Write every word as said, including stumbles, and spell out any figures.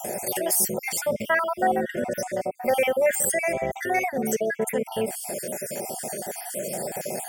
They were sent to me.